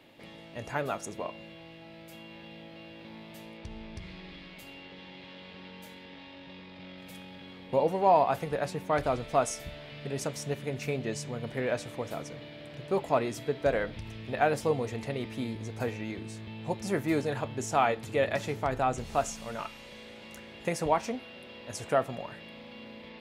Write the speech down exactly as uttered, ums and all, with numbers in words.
and time-lapse as well. Well, overall, I think the S R five thousand Plus made some significant changes when compared to S R four thousand. The build quality is a bit better, and the added slow motion ten eighty p is a pleasure to use. I hope this review is going to help you decide to get an S R five thousand Plus or not. Thanks for watching, and subscribe for more.